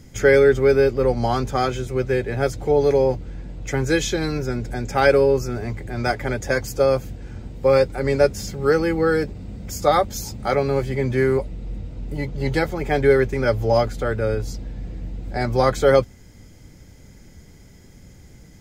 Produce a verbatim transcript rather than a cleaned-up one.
trailers with it, little montages with it. It has cool little transitions and, and titles and, and, and that kind of tech stuff. But I mean, that's really where it stops. I don't know if you can do, you, you definitely can't do everything that Vlogstar does. And Vlogstar helps